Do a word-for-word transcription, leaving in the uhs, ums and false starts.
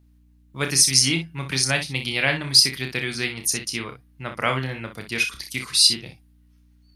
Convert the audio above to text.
В этой связи мы признательны Генеральному секретарю за инициативы, направленные на поддержку таких усилий.